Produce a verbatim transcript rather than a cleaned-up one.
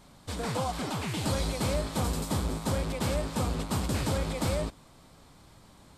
Breaking it from, breaking it from, breaking it.